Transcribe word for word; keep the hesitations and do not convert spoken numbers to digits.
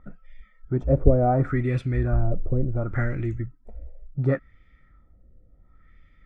Which, F Y I, three D S made a point that apparently we get